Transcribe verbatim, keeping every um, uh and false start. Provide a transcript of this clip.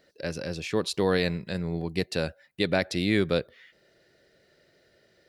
as as a short story, and and we'll get to get back to you. But